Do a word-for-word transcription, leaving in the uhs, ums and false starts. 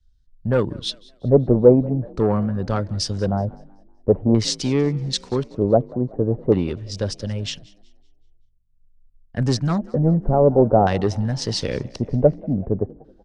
knows, amid the raging storm and the darkness of the night, that he is steering his course directly to the city of his destination. And as not an infallible guide is necessary to conduct you to the